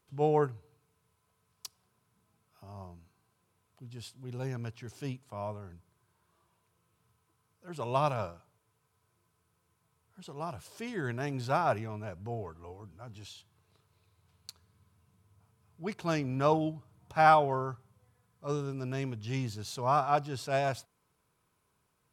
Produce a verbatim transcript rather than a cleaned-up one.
Lord, um, we just we lay them at your feet, Father. And there's a lot of there's a lot of fear and anxiety on that board, Lord. And I just we claim no power other than the name of Jesus. So I, I just ask